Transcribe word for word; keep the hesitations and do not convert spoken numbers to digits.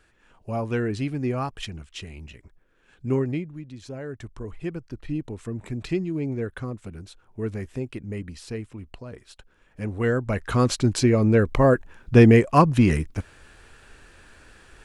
while there is even the option of changing. Nor need we desire to prohibit the people from continuing their confidence where they think it may be safely placed, and where, by constancy on their part, they may obviate the